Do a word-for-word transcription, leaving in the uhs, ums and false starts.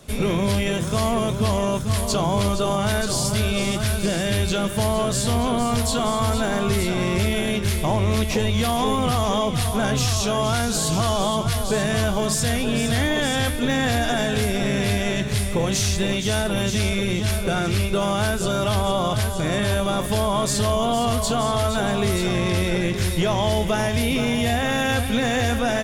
روی خاک افتاد و هستی به جفا سلطان علی، آن که یارا نشت و اصحاب به حسین ابن علی، کشته گردیدند و از راه وفا سلطان علی، یا ولی ابن